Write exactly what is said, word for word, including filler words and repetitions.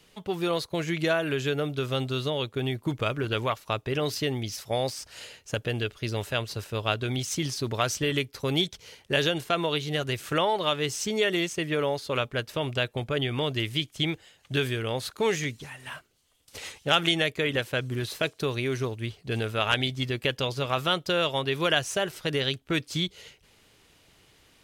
Pour violence conjugale, le jeune homme de vingt-deux ans reconnu coupable d'avoir frappé l'ancienne Miss France. Sa peine de prison ferme se fera à domicile sous bracelet électronique. La jeune femme originaire des Flandres avait signalé ces violences sur la plateforme d'accompagnement des victimes de violences conjugales. Gravelines accueille la fabuleuse Factory aujourd'hui de neuf heures à midi, de quatorze heures à vingt heures. Rendez-vous à la salle Frédéric Petit.